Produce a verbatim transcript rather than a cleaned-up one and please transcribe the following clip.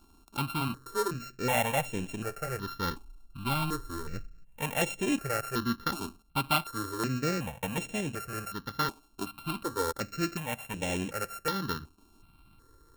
until non-essence in the predator state. Wonderful. And S T could actually be covered, but that's usually normal, and this change just means that the hope is capable of taking extra value and expanding.